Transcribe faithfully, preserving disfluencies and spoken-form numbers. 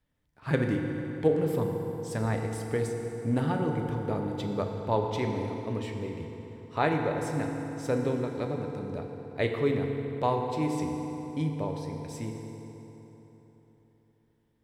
ꯍꯥꯏꯕꯗꯤ ꯄꯣꯛꯅꯐꯝ, ꯁꯉꯥꯏ ꯑꯦꯛꯁꯄ꯭ꯔꯦꯁ, ꯅꯍꯥꯔꯣꯜꯒꯤ ꯊꯧꯗꯥꯡꯅꯆꯤꯡꯕ ꯄꯥꯎ-ꯆꯦ ꯃꯌꯥꯝ ꯑꯃꯁꯨ ꯂꯩꯔꯤ꯫ ꯍꯥꯏꯔꯤꯕ ꯑꯁꯤꯅ ꯁꯟꯗꯣꯛꯂꯛꯂꯕ ꯃꯇꯝꯗ ꯑꯩꯈꯣꯏꯅ ꯄꯥꯎ-ꯆꯦꯁꯤꯡ, ꯏ-ꯄꯥꯎꯁꯤꯡ ꯑꯁꯤ